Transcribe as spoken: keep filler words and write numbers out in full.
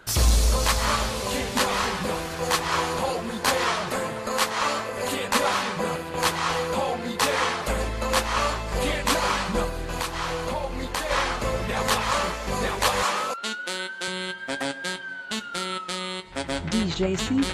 D J C